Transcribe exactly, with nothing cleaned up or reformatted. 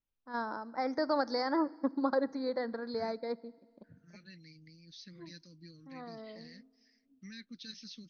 हाँ, एल्टो तो मत ले आना। मारुति एट हंड्रेड ले आएगा ही। अरे नहीं नहीं, उससे बढ़िया तो अभी ऑलरेडी है। हाँ। मैं कुछ ऐसे सोच